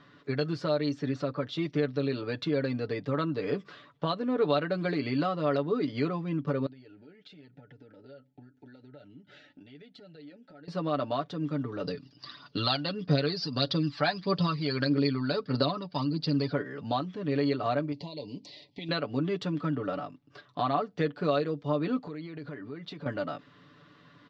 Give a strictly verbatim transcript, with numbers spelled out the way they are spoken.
இடதுசாரி சிரிசா கட்சி தேர்தலில் வெற்றியடைந்ததை தொடர்ந்து பதினோரு வருடங்களில் இல்லாத அளவு யூரோவின் பெறுமதியில் வீழ்ச்சி ஏற்பட்டுள்ளதுடன் நிதிச்சந்தையும் கணிசமான மாற்றம் கண்டுள்ளது. லண்டன், பாரிஸ் மற்றும் பிராங்க்போர்ட் ஆகிய இடங்களில் உள்ள பிரதான பங்குச் சந்தைகள் மந்த நிலையில் ஆரம்பித்தாலும் பின்னர் முன்னேற்றம் கண்டுள்ளன. ஆனால் தெற்கு ஐரோப்பாவில் குறியீடுகள் வீழ்ச்சி கண்டன.